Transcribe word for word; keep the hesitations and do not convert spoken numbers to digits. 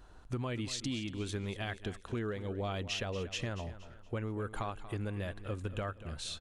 The mighty steed was in the act of clearing a wide, shallow channel when we were caught in the net of the darkness.